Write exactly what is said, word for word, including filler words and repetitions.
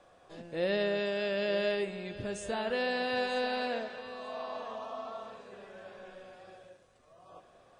ای پسر